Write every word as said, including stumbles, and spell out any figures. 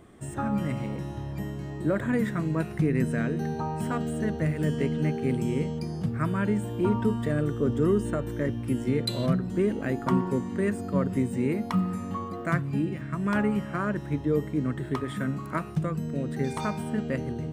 सामने है। लॉटरी संवाद के रिजल्ट सबसे पहले देखने के लिए हमारे इस यूट्यूब चैनल को जरूर सब्सक्राइब कीजिए और बेल आइकन को प्रेस कर दीजिए ताकि हमारी हर वीडियो की नोटिफिकेशन आप तक पहुंचे सबसे पहले।